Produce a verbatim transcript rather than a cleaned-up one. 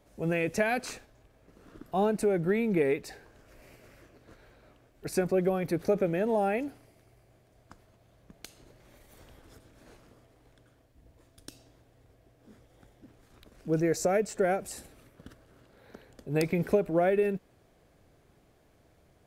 When they attach onto a green gate, we're simply going to clip them in line. With your side straps, and they can clip right in.